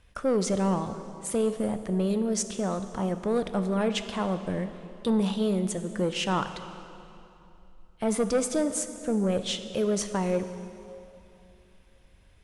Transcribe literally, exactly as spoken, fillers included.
clues at all, save that the man was killed by a bullet of large caliber in the hands of a good shot. As the distance from which it was fired